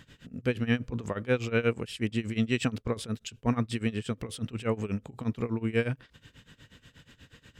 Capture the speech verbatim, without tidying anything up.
weźmiemy pod uwagę, że właściwie dziewięćdziesiąt procent czy ponad dziewięćdziesiąt procent udziału w rynku kontroluje